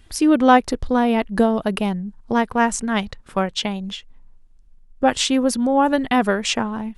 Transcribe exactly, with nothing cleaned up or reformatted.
She would like to play at Go again, like last night, for a change. But she was more than ever shy.